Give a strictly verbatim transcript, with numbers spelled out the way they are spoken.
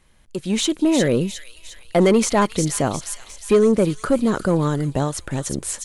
If you should marry, and then he stopped himself, feeling that he could not go on in Belle's presence.